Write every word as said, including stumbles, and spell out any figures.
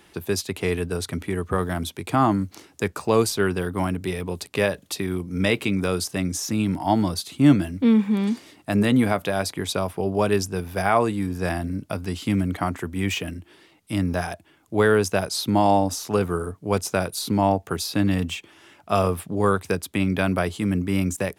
sophisticated those computer programs become, the closer they're going to be able to get to making those things seem almost human. Mm-hmm. And then you have to ask yourself, well, what is the value then of the human contribution in that? Where is that small sliver? What's that small percentage of work that's being done by human beings that